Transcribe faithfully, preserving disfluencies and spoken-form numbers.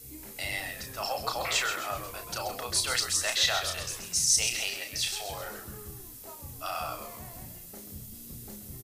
And the whole culture of adult bookstores and sex shops as these safe havens for um,